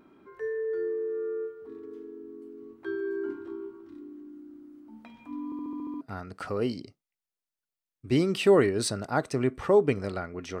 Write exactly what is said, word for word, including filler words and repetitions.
And 可以。Being curious and actively probing the language you're